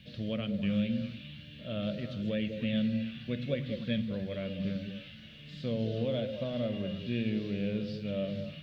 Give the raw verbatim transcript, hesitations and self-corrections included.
to what I'm doing. Uh, it's way thin. It's way too thin for what I'm doing. So what I thought I would do is uh,